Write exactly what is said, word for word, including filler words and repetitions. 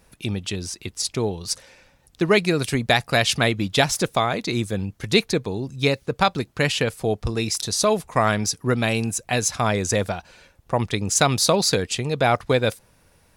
images it stores. The regulatory backlash may be justified, even predictable, yet the public pressure for police to solve crimes remains as high as ever, prompting some soul-searching about whether